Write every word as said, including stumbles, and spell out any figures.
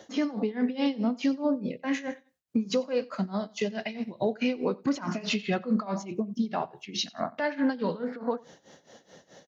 听懂别人，别人也能听懂你，但是你就会可能觉得，哎，我 OK，我不想再去学更高级、更地道的句型了。但是呢，有的时候